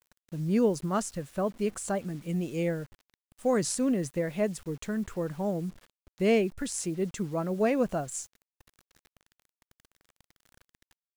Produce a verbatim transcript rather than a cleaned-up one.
The mules must have felt the excitement in the air, for as soon as their heads were turned toward home, they proceeded to run away with us.